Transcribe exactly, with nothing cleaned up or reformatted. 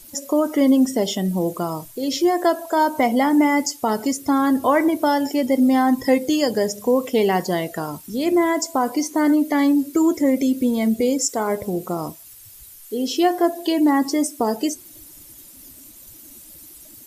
Score training session होगा। Asia cup का पहला मैच पाकिस्तान और नेपाल के दरमियान तीस अगस्त को खेला जाएगा। ये मैच पाकिस्तानी टाइम दो तीस पी एम पे स्टार्ट होगा। एशिया कप के मैचेस पाकिस्तान